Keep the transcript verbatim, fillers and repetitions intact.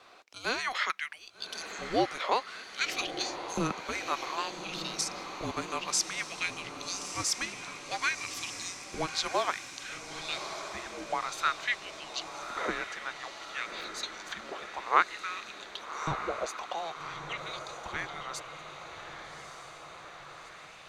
لا يحددوا أطرا واضحة للفرق بين العام والخاص وبين الرسمي وغير الرسمي وبين الفردي والجماعي. ونحن هذه الممارسات في معظم حياتنا اليومية، سواء في محيط العائلة، الأقرباء والأصدقاء والعلاقات غير الرسمية.